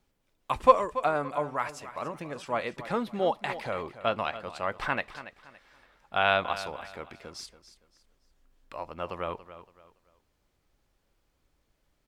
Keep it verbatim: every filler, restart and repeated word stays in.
I put a, um, erratic, but I don't think that's right. It becomes more echo, uh, not echo, sorry, panic. Um, I saw echo because of another row.